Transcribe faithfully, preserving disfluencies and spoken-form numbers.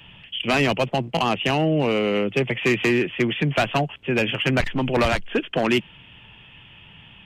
Souvent, ils n'ont pas de fonds de pension. Euh, fait que c'est, c'est, c'est aussi une façon d'aller chercher le maximum pour leur actif. Puis on les